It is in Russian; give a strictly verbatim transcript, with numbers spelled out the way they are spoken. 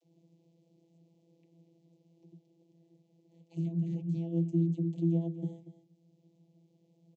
Я бы хотела, это людям приятно.